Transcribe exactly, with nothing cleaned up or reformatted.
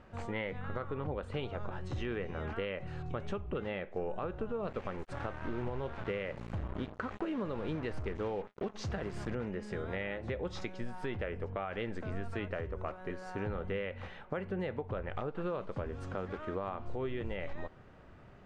ですね、価格の方がせんひゃくはちじゅうえんなんで、まあ、ちょっとねこうアウトドアとかに使うものってかっこいいものもいいんですけど落ちたりするんですよね。で落ちて傷ついたりとかレンズ傷ついたりとかってするので、割とね僕はねアウトドアとかで使う時はこういうね